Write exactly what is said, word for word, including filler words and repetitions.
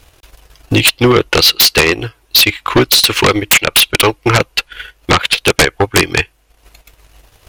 Nicht nur, dass Stan sich kurz zuvor mit Schnaps betrunken hat, macht dabei Probleme.